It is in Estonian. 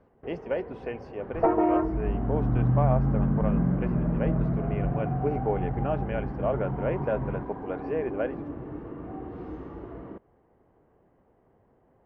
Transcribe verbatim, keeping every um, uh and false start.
Eesti Väitlusseltsi ja Presidendi Kantselei koostöös kahe aasta tagant korraldatud presidendi väitlusturniir on mõeldud põhikooli ja gümnaasiumiealistele algajatele väitlejatele, et populariseerida välis